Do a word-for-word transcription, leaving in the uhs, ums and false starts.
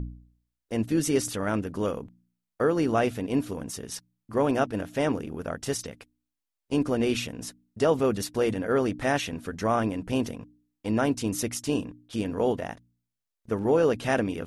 Enthusiasts around the globe. Early life and influences. Growing up in a family with artistic inclinations, Delvaux displayed an early passion for drawing and painting. In nineteen sixteen, he enrolled at the Royal Academy of